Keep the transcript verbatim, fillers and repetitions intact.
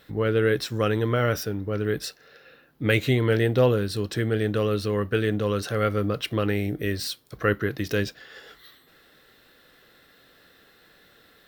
whether it's running a marathon, whether it's making a million dollars or two million dollars or a billion dollars, however much money is appropriate these days.